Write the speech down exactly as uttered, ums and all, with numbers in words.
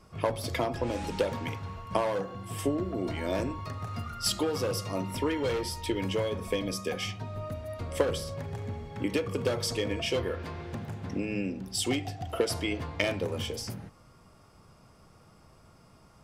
helps to complement the duck meat. Our Fu Wu Yuan schools us on three ways to enjoy the famous dish. First, you dip the duck skin in sugar. Mmm, sweet, crispy, and delicious.